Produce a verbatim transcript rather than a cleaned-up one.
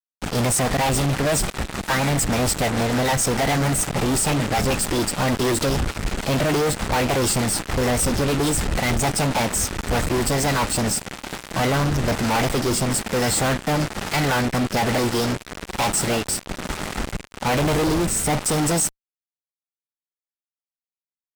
In a surprising twist, Finance Minister Nirmala Sitharaman's recent budget speech on Tuesday introduced alterations to the Securities Transaction Tax for futures and options, along with modifications to the short-term and long-term capital gain tax rates. Ordinarily, such changes